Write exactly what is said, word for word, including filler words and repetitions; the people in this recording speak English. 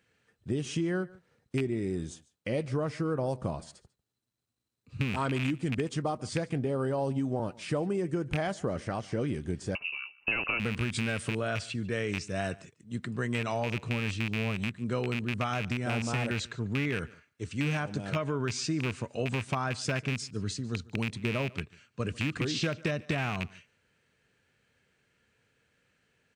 This year, it is edge rusher at all costs. Hmm. I mean, you can bitch about the secondary all you want. Show me a good pass rush. I'll show you a good secondary. I've been preaching that for the last few days, that you can bring in all the corners you want. You can go and revive Deion Sanders' career. If you have Don't to matter. cover a receiver for over five seconds, the receiver's going to get open. But if you can Preach. shut that down